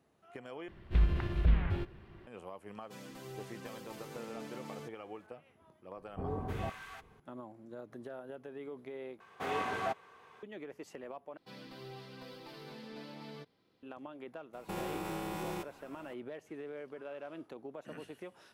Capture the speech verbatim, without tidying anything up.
Que me voy. Se va a firmar definitivamente un tercer delantero. Parece que la vuelta la va a tener más complicada. No, no, ya, ya, ya te digo que... Puño quiere decir, se le va a poner la manga y tal, darse ahí dos o tres semanas y ver si de verdaderamente ocupa esa posición.